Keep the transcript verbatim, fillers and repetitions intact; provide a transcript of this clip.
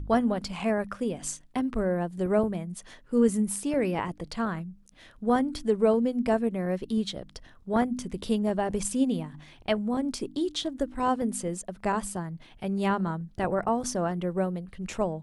One went to Heraclius, emperor of the Romans, who was in Syria at the time, one to the Roman governor of Egypt, one to the king of Abyssinia, and one to each of the provinces of Ghassan and Yamam that were also under Roman control.